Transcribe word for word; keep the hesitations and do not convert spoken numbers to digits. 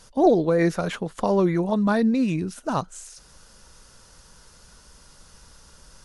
Always I shall follow you on my knees thus.